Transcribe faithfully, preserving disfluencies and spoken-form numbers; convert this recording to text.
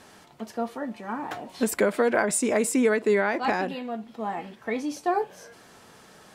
Let's go for a drive. Let's go for a drive. See, I see you right there, your iPad. Like the game mode playing. Crazy Starts?